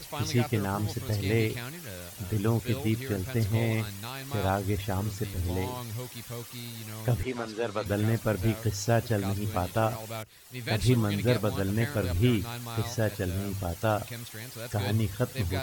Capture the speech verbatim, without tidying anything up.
किसी के नाम से पहले दिलों के दीप जलते हैं, चिरागे शाम से पहले। कभी मंजर बदलने पर भी किस्सा चल नहीं पाता, कभी मंजर बदलने पर भी किस्सा चल नहीं पाता। कहानी खत्म हो